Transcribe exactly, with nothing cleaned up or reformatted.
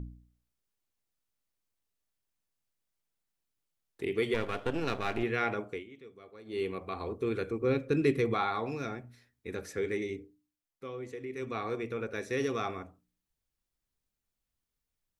Thì bây giờ bà tính là bà đi ra đậu kỹ rồi bà quay về mà bà hỏi tôi là tôi có tính đi theo bà không rồi, thì thật sự thì tôi sẽ đi theo bà bởi vì tôi là tài xế cho bà mà.